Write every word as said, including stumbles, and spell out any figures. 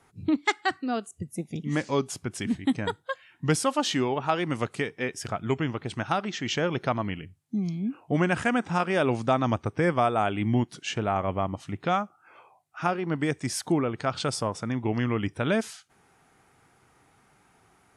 מאוד ספציפי. מאוד ספציפי, כן. בסוף השיעור, הארי מבקש, אה, סליחה, לופין מבקש מהארי שישאר לכמה מילים. הוא מנחם את הארי על אובדן המטאטא ועל האלימות של הערבה המפליקה. הארי מביע תסכול על כך שהסוהרסנים גורמים לו להתעלף.